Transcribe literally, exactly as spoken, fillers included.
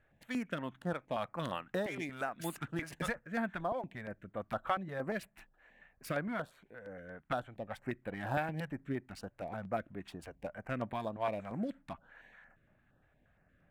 twiitannut kertaakaan tilillä. Mutta se, sehän tämä onkin, että tota Kanye West sai myös äh, pääsyn takaisin Twitteriin, ja hän heti twiittasi, että I'm back bitches, että, että hän on palannut areenalle, mutta